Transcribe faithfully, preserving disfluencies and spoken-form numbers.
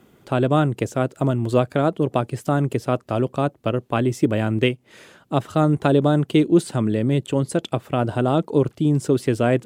तालिबान के साथ अमन मुज़ाकरात और पाकिस्तान के साथ ताल्लुकात पर पॉलिसी बयान दे। अफ़गान तालिबान के उस हमले में चौंसठ अफराद हलाक और तीन सौ से ज़ायद